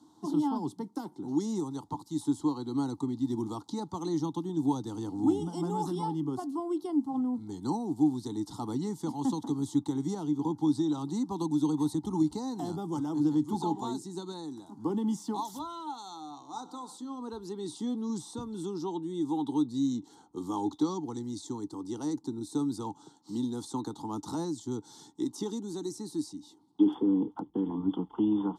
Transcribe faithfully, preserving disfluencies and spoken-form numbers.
Ce soir au spectacle. Oui, on est reparti ce soir et demain à la Comédie des Boulevards. Qui a parlé? J'ai entendu une voix derrière vous. Oui, Ma et nous, rien, pas de bon week-end pour nous. Mais non, vous, vous allez travailler, faire en sorte que Monsieur Calvi arrive reposé lundi pendant que vous aurez bossé tout le week-end. Eh ben voilà, vous avez tout compris. Vous embrasse, Isabelle. Bonne émission. Au revoir. Attention, mesdames et messieurs, nous sommes aujourd'hui vendredi vingt octobre. L'émission est en direct. Nous sommes en mille neuf cent quatre-vingt-treize. Je... Et Thierry nous a laissé ceci. J'ai fait appel à une entreprise